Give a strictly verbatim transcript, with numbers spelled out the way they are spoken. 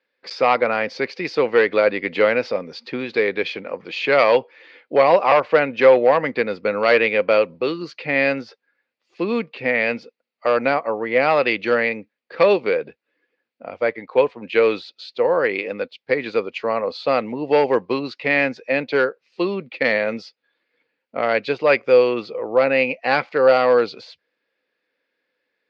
Saga nine sixty. So very glad you could join us on this Tuesday edition of the show. Well, our friend Joe Warmington has been writing about booze cans, food cans are now a reality during COVID. Uh, if I can quote from Joe's story in the pages of the Toronto Sun, move over booze cans, enter food cans. All right, just like those running after hours